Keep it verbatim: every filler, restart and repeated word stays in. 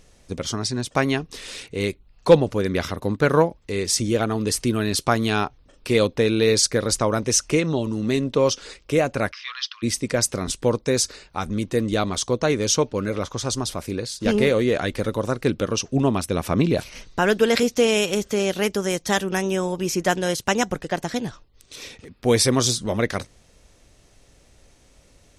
de personas en España, eh, cómo pueden viajar con perro, eh, si llegan a un destino en España, qué hoteles, qué restaurantes, qué monumentos, qué atracciones turísticas, transportes admiten ya mascota, y de eso poner las cosas más fáciles, ya que, oye, hay que recordar que el perro es uno más de la familia. Pablo, tú elegiste este reto de estar un año visitando España, ¿por qué Cartagena? Pues hemos, hombre, Cartagena.